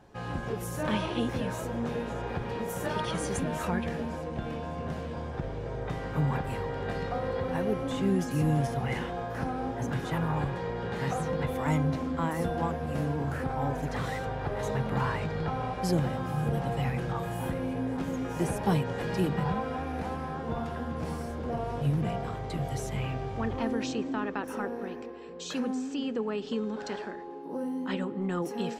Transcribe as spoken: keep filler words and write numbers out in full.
I hate you. He kisses me harder. I want you. I would choose you, Zoya, as my general, as my friend. I want you all the time, as my bride. Zoya will live a very long life. Despite the demon, you may not do the same. Whenever she thought about heartbreak, she would see the way he looked at her. I don't know if